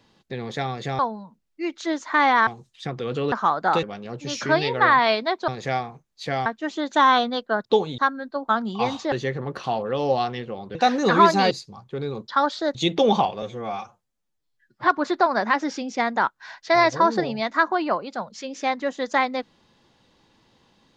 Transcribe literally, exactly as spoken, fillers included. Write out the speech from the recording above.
那种像像预制菜啊，像德州的好的，对吧？你要去熏那个，你可以买那种像像就是在那个冻他们都帮你腌制这些什么烤肉啊那种，对，但那种预制菜是嘛，就那种超市已经冻好的是吧？它不是冻的，它是新鲜的。现在超市里面它会有一种新鲜，就是在那